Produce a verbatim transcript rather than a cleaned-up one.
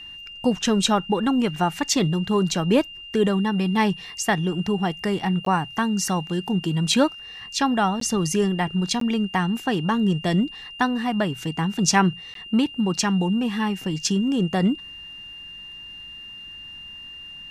Cục Trồng trọt Bộ Nông nghiệp và Phát triển Nông thôn cho biết, từ đầu năm đến nay, sản lượng thu hoạch cây ăn quả tăng so với cùng kỳ năm trước. Trong đó, sầu riêng đạt một trăm lẻ tám phẩy ba nghìn tấn, tăng hai mươi bảy phẩy tám phần trăm, mít một trăm bốn mươi hai phẩy chín nghìn tấn,